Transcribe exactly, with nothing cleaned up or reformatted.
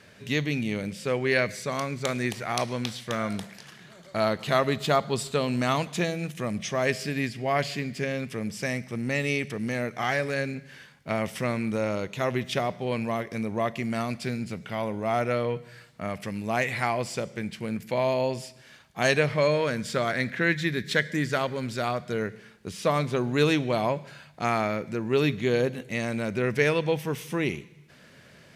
giving you. And so we have songs on these albums from uh, Calvary Chapel Stone Mountain, from Tri-Cities, Washington, from San Clemente, from Merritt Island, uh, from the Calvary Chapel in, Rock, in the Rocky Mountains of Colorado, uh, from Lighthouse up in Twin Falls, Idaho. And so I encourage you to check these albums out. They're, the songs are really well. Uh, they're really good, and uh, they're available for free.